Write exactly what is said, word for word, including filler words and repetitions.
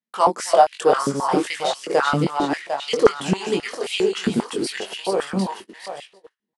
constructors finished the garden, little dreaming of the future to support.